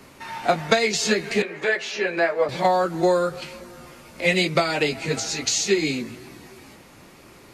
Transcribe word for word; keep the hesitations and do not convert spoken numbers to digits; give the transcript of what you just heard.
A basic conviction that with hard work, anybody could succeed.